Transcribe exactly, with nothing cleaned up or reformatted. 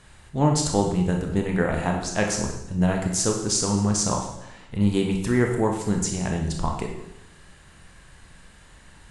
Lawrence told me that the vinegar I had was excellent and that I could soak the stone myself, and he gave me three or four flints he had in his pocket.